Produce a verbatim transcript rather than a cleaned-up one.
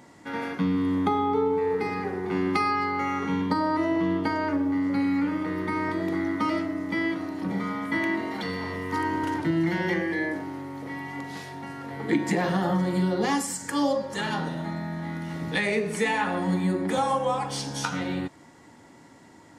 Lay down your last gold dollar. Lay down, you go watch the train.